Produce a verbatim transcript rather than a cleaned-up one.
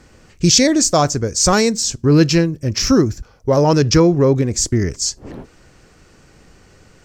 He shared his thoughts about science, religion, and truth while on the Joe Rogan Experience.